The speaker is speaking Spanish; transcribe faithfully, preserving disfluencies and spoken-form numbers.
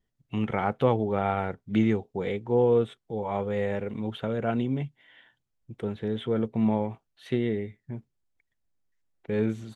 un rato a jugar videojuegos o a ver, me gusta ver anime, entonces suelo como, sí, entonces